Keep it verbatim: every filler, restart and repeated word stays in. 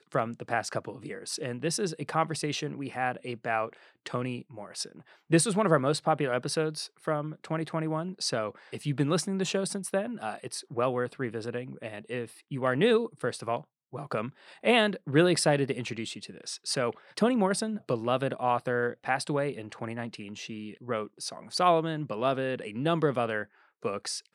from the past couple of years. And this is a conversation we had about Toni Morrison. This was one of our most popular episodes from twenty twenty-one. So if you've been listening to the show since then, uh, it's well worth revisiting. And if you are new, first of all, welcome, and really excited to introduce you to this. So Toni Morrison, beloved author, passed away in twenty nineteen. She wrote Song of Solomon, Beloved, a number of other books.